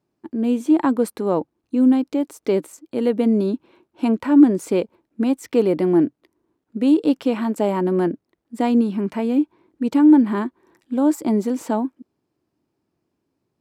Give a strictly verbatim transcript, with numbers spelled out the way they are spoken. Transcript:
नैजि आगस्तआव United states इलेभेननि हेंथा मोनसे मेच गेलेदोंमोन, बे एखे हानजायानोमोन जायनि हेंथायै बिथांमोनहा ल'स एन्जिल्सआव